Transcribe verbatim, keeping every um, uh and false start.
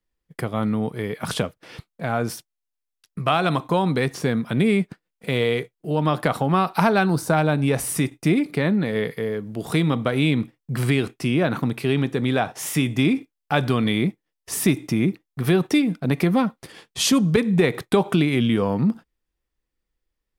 שקראנו עכשיו. אז בעל המקום בעצם אני, הוא אמר כך, הוא אמר, אהלן וסהלן יסיתי, כן, ברוכים הבאים גבירתי, אנחנו מכירים את המילה סידי, אדוני, סיתי, גבירתי, הנקבה. שו בדק תוק לי אליום,